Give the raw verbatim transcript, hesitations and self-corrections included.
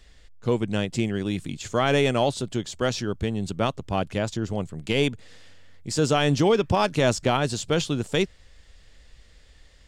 COVID nineteen relief each Friday, and also to express your opinions about the podcast. Here's one from Gabe. He says, I enjoy the podcast, guys, especially the faith.